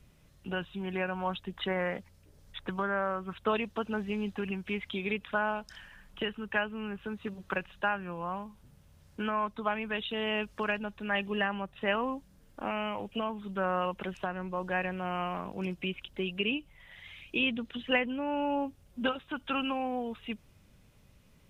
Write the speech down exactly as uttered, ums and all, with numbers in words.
да асимилирам още, че ще бъда за втори път на зимните олимпийски игри. Това, честно казано, не съм си го представила. Но това ми беше поредната най-голяма цел. А, отново да представям България на Олимпийските игри. И до последно доста трудно си